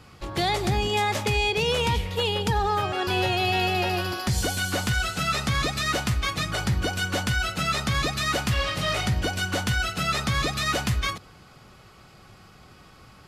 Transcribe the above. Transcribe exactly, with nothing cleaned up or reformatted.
कन्हैया तेरी अखियों ने